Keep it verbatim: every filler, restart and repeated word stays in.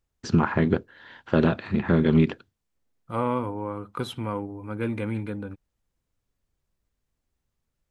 تسمع حاجة. فلا يعني حاجة جميلة. اه، هو قسم ومجال جميل جدا.